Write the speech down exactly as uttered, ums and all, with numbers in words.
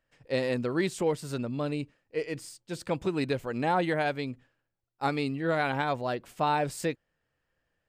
and the resources and the money, it's just completely different. Now you're having, I mean, you're going to have like five, six